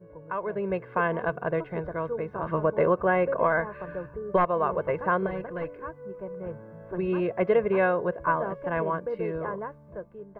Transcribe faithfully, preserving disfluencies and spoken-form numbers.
outwardly make fun of other trans girls based off of what they look like or blah blah blah what they sound like. Like we I did a video with Alice that I want to